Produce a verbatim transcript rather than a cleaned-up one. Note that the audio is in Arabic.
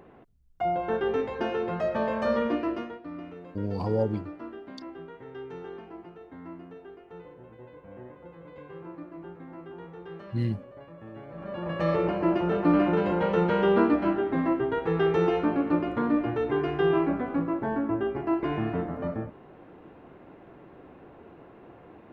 وهواوي. إمم.